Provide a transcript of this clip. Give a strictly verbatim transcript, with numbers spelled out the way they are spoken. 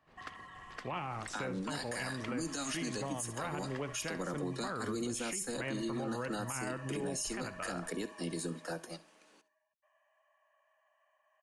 Однако мы должны добиться того, чтобы работа Организации Объединенных Наций приносила конкретные результаты.